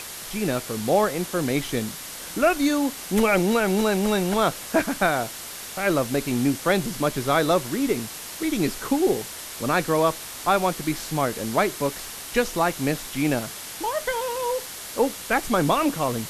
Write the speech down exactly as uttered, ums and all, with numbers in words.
Gina for more information. Love you! Mwah, mwah, mwah, mwah, mwah. I love making new friends as much as I love reading. Reading is cool. When I grow up, I want to be smart and write books just like Miss Gina. Marco! Oh, that's my mom calling.